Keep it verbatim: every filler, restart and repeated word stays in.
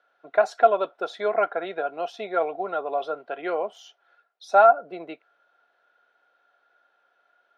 En cas que l'adaptació requerida no siga alguna de les anteriors, s'ha d'indicar